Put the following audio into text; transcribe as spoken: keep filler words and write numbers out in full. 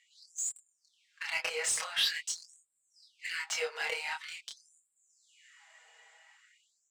Дорогие слушатели, Радио Мария в Риге.